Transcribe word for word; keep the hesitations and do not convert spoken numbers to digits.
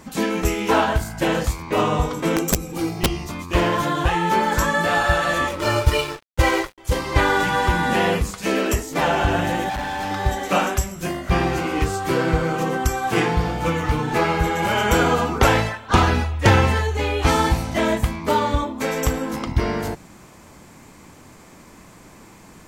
To the ice test ballroom. We'll meet there later tonight. We'll meet there tonight. You can dance till it's night. Find the prettiest girl, give her a whirl. Right on down to the ice test ballroom.